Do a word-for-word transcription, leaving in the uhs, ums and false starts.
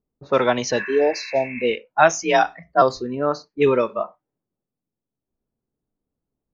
Los organizativos son de Asia, Estados Unidos y Europa.